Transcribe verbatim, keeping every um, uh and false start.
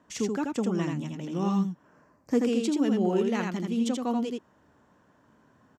su cấp trong làng nhạc Đài Loan. Thời kỳ Trương Huệ Muội làm thành viên trong công ty